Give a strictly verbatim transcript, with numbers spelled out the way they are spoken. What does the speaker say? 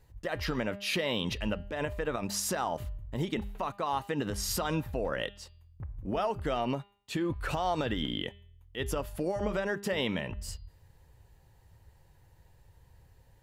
detriment of change and the benefit of himself, and he can fuck off into the sun for it. Welcome to comedy. It's a form of entertainment.